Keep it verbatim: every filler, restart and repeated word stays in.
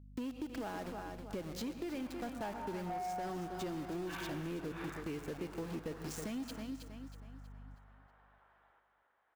Fique claro que é diferente passar por emoção de angústia, medo ou tristeza decorrida de sentimento